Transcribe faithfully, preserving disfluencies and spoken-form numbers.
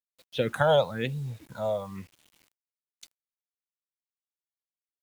So currently, um,